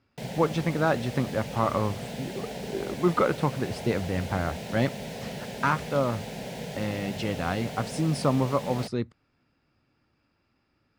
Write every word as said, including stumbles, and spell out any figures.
What do you think of that? Do you think they're part of... We've got to talk about the state of the Empire, right? After uh, Jedi, I've seen some of it, obviously.